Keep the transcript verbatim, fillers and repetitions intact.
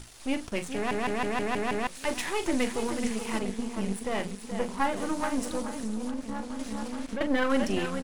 We have placed her at. I tried to make the woman take Hattie Kiki instead. The quiet little one who stole the communion cup. But no, indeed.